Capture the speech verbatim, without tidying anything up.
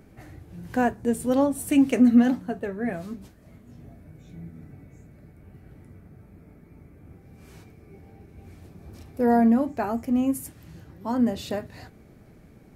got this little sink in the middle of the room. There are no balconies on this ship,